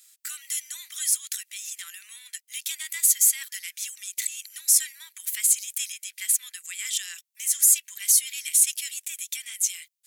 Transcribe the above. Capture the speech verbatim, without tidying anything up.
Comme de nombreux autres pays dans le monde, le Canada se sert de la biométrie non seulement pour faciliter les déplacements de voyageurs, mais aussi pour assurer la sécurité des Canadiens.